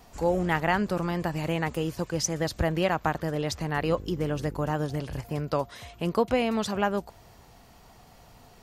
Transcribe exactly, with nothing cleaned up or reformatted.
Una gran tormenta de arena que hizo que se desprendiera parte del escenario y de los decorados del recinto. En COPE hemos hablado